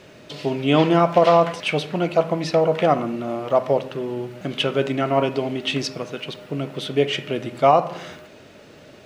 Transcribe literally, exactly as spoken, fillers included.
Spun eu neapărat ce o spune chiar Comisia Europeană în raportul M C V din ianuarie două mii cincisprezece. O spune cu subiect și predicat.